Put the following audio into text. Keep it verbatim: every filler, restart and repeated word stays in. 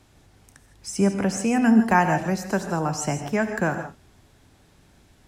S'hi aprecien encara restes de la séquia que.